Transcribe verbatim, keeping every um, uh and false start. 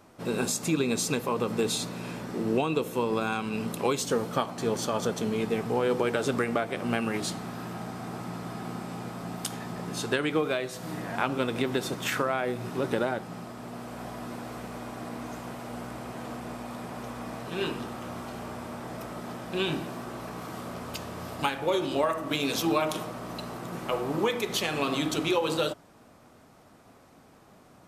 Uh, stealing a sniff out of this wonderful um, oyster cocktail sauce that you made there. Boy, oh boy, does it bring back memories. So there we go, guys. I'm gonna give this a try. Look at that. Mmm. Mmm. My boy Mark Beans, who has a wicked channel on YouTube, he always does